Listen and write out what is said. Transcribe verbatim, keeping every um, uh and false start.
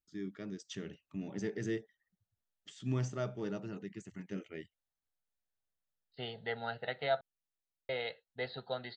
estoy educando, es chévere. Como ese, ese pues, muestra de poder a pesar de que esté frente al rey. Sí, demuestra que a- de, de su condición